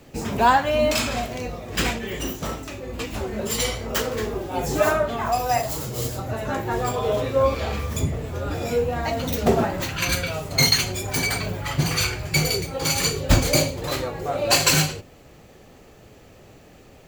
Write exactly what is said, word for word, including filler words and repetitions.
Got it? It's your... All right.